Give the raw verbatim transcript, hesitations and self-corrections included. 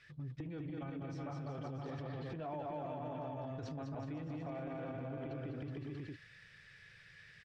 Und Dinge, wie man das machen soll. Ich finde auch, dass man auf jeden Fall